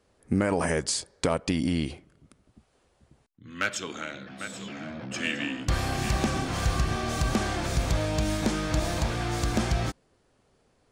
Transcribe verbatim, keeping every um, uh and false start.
metalheads dot d e. Metalhead, Metalhead T V.